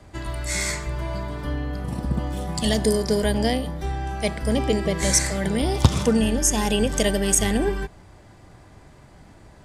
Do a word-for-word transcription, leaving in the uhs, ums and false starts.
ఇలా దూర దూరంగా పెట్టుకొని పిన్ పెట్టేసుకోవడమే. ఇప్పుడు నేను శారీని తిరగవేశాను.